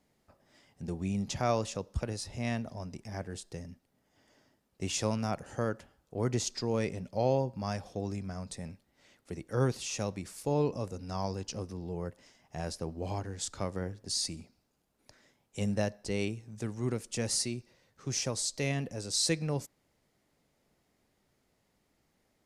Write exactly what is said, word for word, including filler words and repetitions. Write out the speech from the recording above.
And the weaned child shall put his hand on the adder's den. They shall not hurt or destroy in all my holy mountain, for the earth shall be full of the knowledge of the Lord as the waters cover the sea. In that day the root of Jesse, who shall stand as a signal